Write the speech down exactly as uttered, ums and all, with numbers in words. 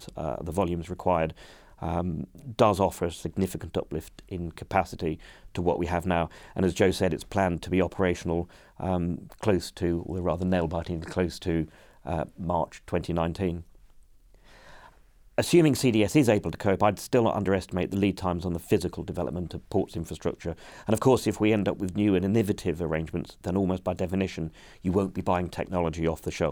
uh, the volumes required, um, does offer a significant uplift in capacity to what we have now. And as Joe said, it's planned to be operational um, close to, or rather nail-biting close to uh, March twenty nineteen. Assuming C D S is able to cope, I'd still not underestimate the lead times on the physical development of ports infrastructure. And of course, if we end up with new and innovative arrangements, then almost by definition, you won't be buying technology off the shelf.